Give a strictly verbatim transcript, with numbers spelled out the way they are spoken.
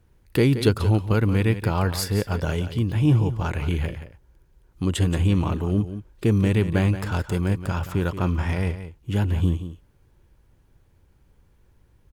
کئی جگہوں پر میرے کارڈ سے ادائیگی نہیں ہو پا رہی ہے۔ مجھے نہیں معلوم کہ میرے بینک کھاتے میں کافی رقم ہے یا نہیں۔